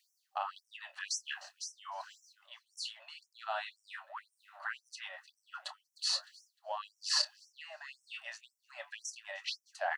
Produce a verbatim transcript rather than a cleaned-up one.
uh, investment. Your it's unique life you granted your tools was you is investing in a tech